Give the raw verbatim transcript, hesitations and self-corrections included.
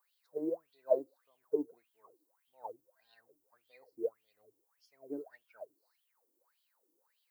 Here derives from two Greek words, "moi" and "amphesia", meaning single and thrice.